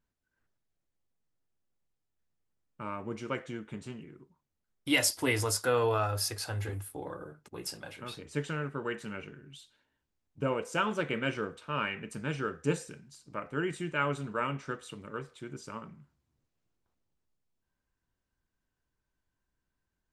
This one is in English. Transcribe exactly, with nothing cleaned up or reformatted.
Uh, would you like to continue? Yes, please. Let's go uh, six hundred for the weights and measures. Okay, six hundred for weights and measures. Though it sounds like a measure of time, it's a measure of distance, about thirty-two thousand round trips from the Earth to the sun.